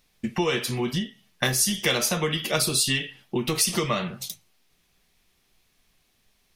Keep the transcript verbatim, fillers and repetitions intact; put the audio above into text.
du poète maudit ainsi qu'à la symbolique associée au toxicomane.